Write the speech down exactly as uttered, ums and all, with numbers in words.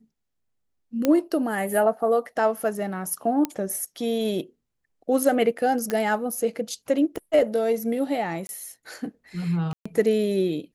Muito mais. Ela falou que estava fazendo as contas que os americanos ganhavam cerca de trinta e dois mil reais Aham. entre